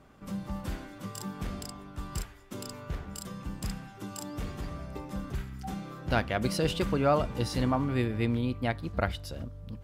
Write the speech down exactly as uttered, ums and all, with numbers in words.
Tak, já bych se ještě podíval, jestli nemáme vy, vyměnit nějaký pražce.